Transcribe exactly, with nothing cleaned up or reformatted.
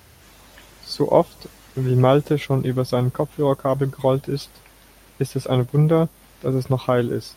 So oft, wie Malte schon über sein Kopfhörerkabel gerollt ist, ist es ein Wunder, dass es noch heil ist.